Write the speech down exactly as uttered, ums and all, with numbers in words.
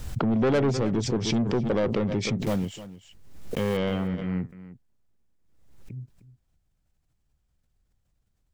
cinco mil dólares al diez por ciento para treinta y cinco años. Eh,